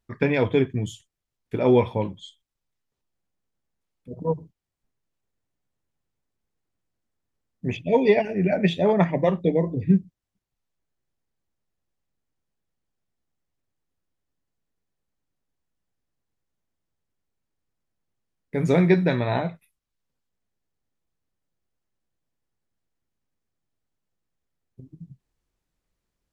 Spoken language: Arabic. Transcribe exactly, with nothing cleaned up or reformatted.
تاني او تالت موسم في الاول خالص. مش قوي يعني، لا مش قوي، انا حضرته برضه. كان زمان جدا، ما انا عارف.